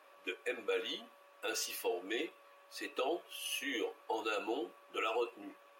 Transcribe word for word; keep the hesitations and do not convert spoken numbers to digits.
de Mbali, ainsi formé, s'étend sur en amont de la retenue.